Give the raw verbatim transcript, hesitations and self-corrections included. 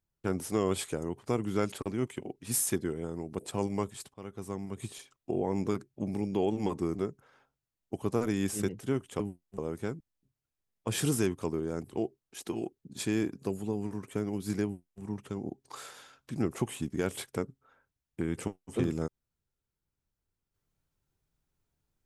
Kendisine aşık yani. O kadar güzel çalıyor ki o hissediyor yani. O çalmak işte para kazanmak hiç o anda umurunda olmadığını o kadar iyi Hı hı. hissettiriyor ki çalarken. Aşırı zevk alıyor yani. O işte o şeye davula vururken, o zile vururken o bilmiyorum çok iyiydi gerçekten. Ee, çok eğlendim.